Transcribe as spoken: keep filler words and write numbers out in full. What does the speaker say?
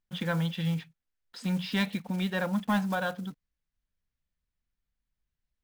antigamente a gente sentia que comida era muito mais barata do